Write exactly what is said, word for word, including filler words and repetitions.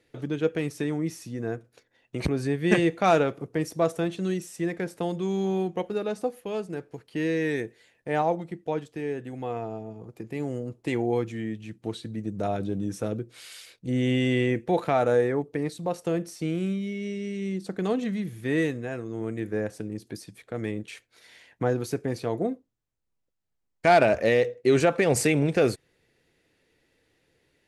Na vida eu já pensei em um e se, né? Inclusive, cara, eu penso bastante no e se na questão do próprio The Last of Us, né? Porque é algo que pode ter ali uma. Tem tem um teor de, de possibilidade ali, sabe? E, pô, cara, eu penso bastante sim, e- só que não de viver, né, no universo ali especificamente. Mas você pensa em algum? Cara, é, eu já pensei muitas